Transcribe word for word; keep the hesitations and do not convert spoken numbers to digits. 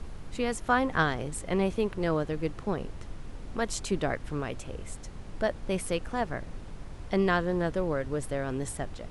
She has fine eyes, and I think no other good point. Much too dark for my taste, but they say clever, and not another word was there on the subject.